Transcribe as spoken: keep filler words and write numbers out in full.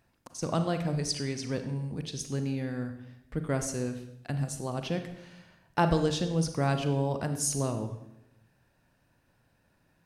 So unlike how history is written, which is linear, progressive, and has logic, abolition was gradual and slow.